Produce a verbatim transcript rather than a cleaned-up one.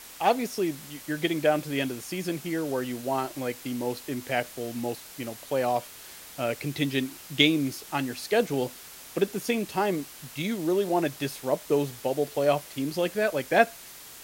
obviously you're getting down to the end of the season here where you want like the most impactful, most, you know, playoff uh, contingent games on your schedule. But at the same time, do you really want to disrupt those bubble playoff teams like that? Like that,